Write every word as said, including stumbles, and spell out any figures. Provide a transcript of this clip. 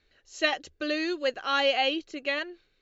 Set blue with I eight again.